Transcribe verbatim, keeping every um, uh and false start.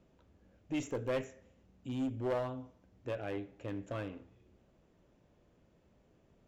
This is the best Yi Bua that I can find.